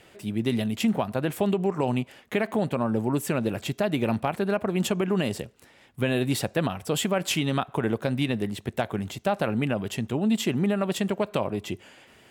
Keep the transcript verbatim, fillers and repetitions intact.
degli anni cinquanta del Fondo Burloni, che raccontano l'evoluzione della città e di gran parte della provincia bellunese. Venerdì sette marzo si va al cinema con le locandine degli spettacoli in città tra il millenovecentoundici e il millenovecentoquattordici.